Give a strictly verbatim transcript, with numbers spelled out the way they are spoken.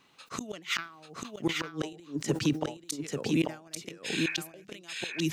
who and how who and we're how relating to people, relating to, to people, you know, and I think you know, just opening up what we